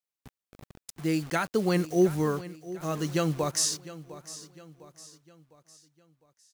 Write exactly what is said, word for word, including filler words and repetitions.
They got the win over uh, the Young Bucks.